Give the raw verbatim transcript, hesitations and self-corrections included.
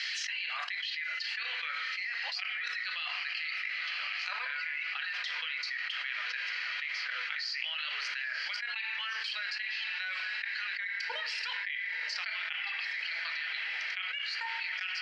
See, I think we should do that to Philbert. Yeah, possibly. I don't think about the cake thing, to be honest. Oh, okay. I left too early to, to realise it. I think so. I see. While I was there. Was there like mild flirtation, though? And kind of going, oh, stop it. Stop it. I think you might be a bit more. Stop it.